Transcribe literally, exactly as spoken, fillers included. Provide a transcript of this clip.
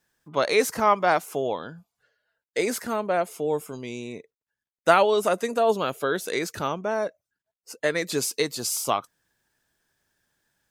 But Ace Combat four. Ace Combat four for me, that was, I think that was my first Ace Combat, and it just, it just sucked.